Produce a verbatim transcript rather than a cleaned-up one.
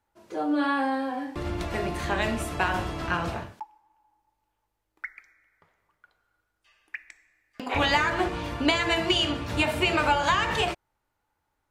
תומר. ומתחרה מספר ארבע. כולם מהממים, יפים, אבל רק